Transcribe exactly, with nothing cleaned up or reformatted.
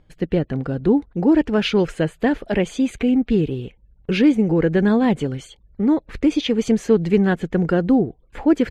В тысяча девятьсот девяносто пятом году город вошел в состав Российской империи. Жизнь города наладилась, но в тысяча восемьсот двенадцатом году в ходе